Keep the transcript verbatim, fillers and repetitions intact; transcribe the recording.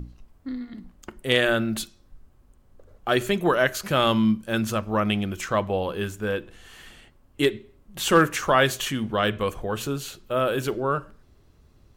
Mm. And I think where X COM ends up running into trouble is that it sort of tries to ride both horses, uh, as it were.